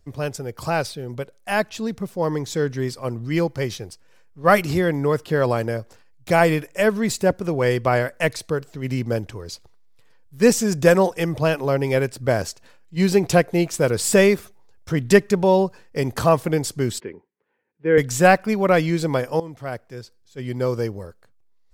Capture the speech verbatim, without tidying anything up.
implants in a classroom, but actually performing surgeries on real patients right here in North Carolina, guided every step of the way by our expert three D mentors. This is dental implant learning at its best, using techniques that are safe, predictable, and confidence boosting. They're exactly what I use in my own practice, so you know they work.